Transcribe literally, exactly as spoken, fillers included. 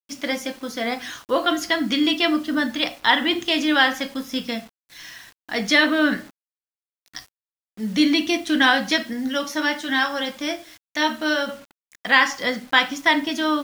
इस तरह से खुश रहे, वो कम से कम दिल्ली के मुख्यमंत्री अरविंद केजरीवाल से कुछ सीखे। जब दिल्ली के चुनाव, जब लोकसभा चुनाव हो रहे थे, तब राष्ट्र पाकिस्तान के जो